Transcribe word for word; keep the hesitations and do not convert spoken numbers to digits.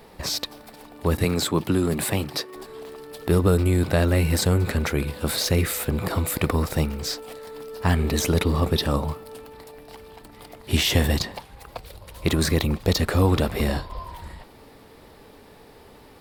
where things were blue and faint, Bilbo knew there lay his own country of safe and comfortable things, and his little hobbit hole. He shivered. It was getting bitter cold up here.